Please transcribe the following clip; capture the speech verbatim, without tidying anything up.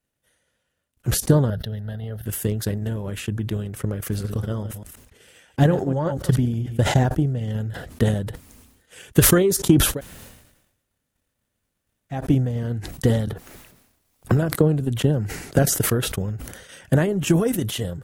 I'm still not doing many of the things I know I should be doing for my physical health. I don't want to be the happy man dead. The phrase keeps happy man dead. I'm not going to the gym. That's the first one. And I enjoy the gym.